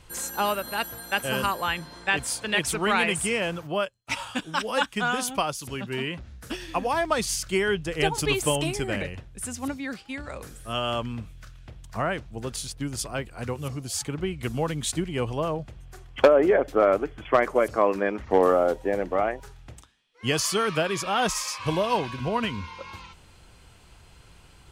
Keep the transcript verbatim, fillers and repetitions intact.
Oh, that, that that's and the hotline. That's the next it's surprise. It's ringing again. What what could this possibly be? Why am I scared to answer the phone scared. today? This is one of your heroes. Um, all right. Well, let's just do this. I, I don't know who this is going to be. Good morning, studio. Hello. Uh, yes, uh, this is Frank White calling in for uh, Dan and Brian. Yes, sir. That is us. Hello. Good morning.